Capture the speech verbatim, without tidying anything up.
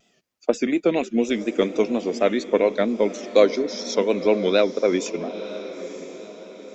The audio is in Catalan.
Faciliten els músics i cantors necessaris per al cant dels dojos segons el model tradicional.